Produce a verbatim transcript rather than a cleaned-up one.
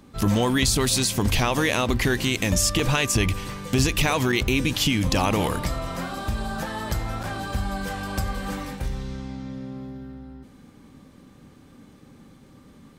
For more resources from Calvary Albuquerque and Skip Heitzig, visit calvary a b q dot org.